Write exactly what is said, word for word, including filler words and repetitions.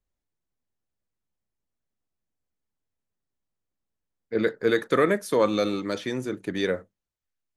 الكترونيكس ولا الماشينز الكبيرة؟